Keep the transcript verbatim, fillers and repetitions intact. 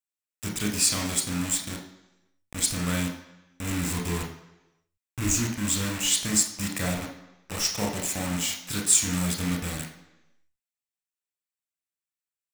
da tradição desta música, mas também um inovador. Nos últimos anos tem-se dedicado aos cobblefones tradicionais da Madeira.